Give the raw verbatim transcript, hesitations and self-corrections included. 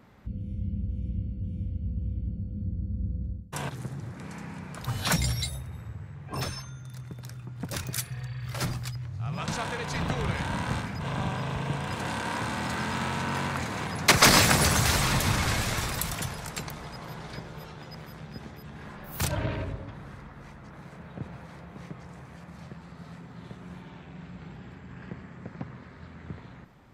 Allacciate le cinture.